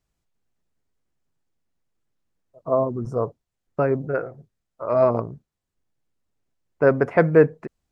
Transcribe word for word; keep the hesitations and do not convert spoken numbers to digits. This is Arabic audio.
اه بالظبط. طيب. اه طيب بتحب ت-